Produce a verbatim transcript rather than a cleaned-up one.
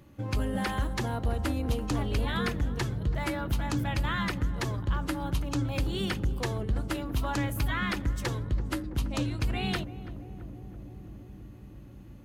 Hola, my body make Alejandro, tell your friend Fernando, I'm not in Mexico, looking for a Sancho. Hey, you green?